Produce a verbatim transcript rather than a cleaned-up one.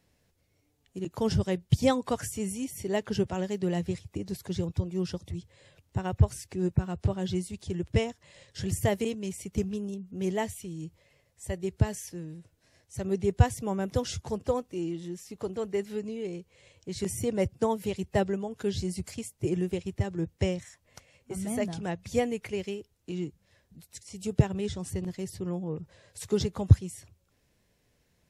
Et quand j'aurai bien encore saisi, c'est là que je parlerai de la vérité, de ce que j'ai entendu aujourd'hui. Par rapport, ce que, par rapport à Jésus qui est le Père, je le savais, mais c'était minime. Mais là, c'est, ça dépasse, ça me dépasse, mais en même temps, je suis contente et je suis contente d'être venue et, et je sais maintenant véritablement que Jésus-Christ est le véritable Père. Et Amen. C'est ça qui m'a bien éclairée. Et si Dieu permet, j'enseignerai selon euh, ce que j'ai compris.